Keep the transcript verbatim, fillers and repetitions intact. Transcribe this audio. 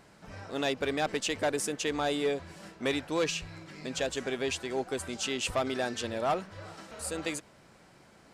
în a-i premia pe cei care sunt cei mai merituoși în ceea ce privește o căsnicie și familia în general. Sunt